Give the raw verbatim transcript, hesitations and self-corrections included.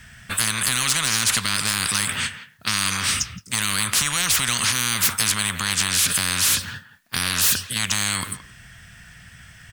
And, and I was going to ask about that. Like, um, you know, in Key West, we don't have as many bridges as as you do